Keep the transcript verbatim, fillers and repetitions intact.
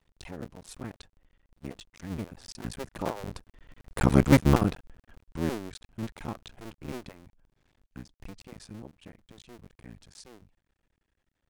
terrible sweat, yet tremulous as with cold, covered with mud, bruised and cut and bleeding, as piteous an object as you would care to see.